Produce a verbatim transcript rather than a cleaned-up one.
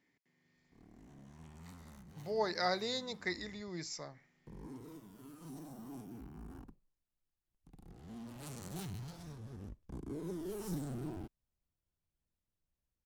бой олейника и льюиса.